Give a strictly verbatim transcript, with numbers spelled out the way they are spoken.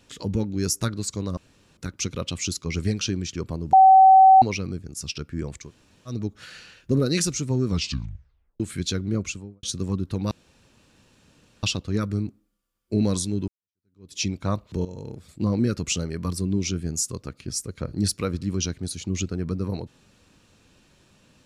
o Bogu jest tak doskonała, tak przekracza wszystko, że większej myśli o Panu Bogu możemy, więc zaszczepił ją wczór Pan Bóg. Dobra, nie chcę przywoływać tych, wiecie, jakbym miał przywoływać te dowody Tomasza, to ja bym umarł z nudu tego odcinka, bo no mnie to przynajmniej bardzo nuży, więc to tak jest taka niesprawiedliwość, że jak mnie coś nuży, to nie będę wam